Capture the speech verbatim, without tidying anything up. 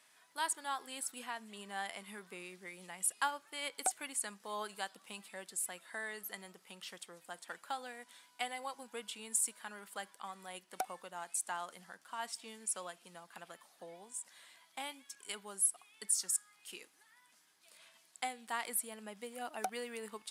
Last but not least, we have Mina in her very, very nice outfit. It's pretty simple. You got the pink hair just like hers, and then the pink shirt to reflect her color. And I went with red jeans to kind of reflect on like the polka dot style in her costume. So like, you know, kind of like holes. And it was, it's just cute. And that is the end of my video. I really, really hope